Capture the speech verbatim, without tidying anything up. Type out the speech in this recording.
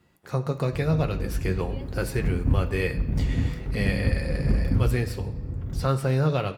間隔空けながらですけど出せるまで、えーまあ、前走さんさいながら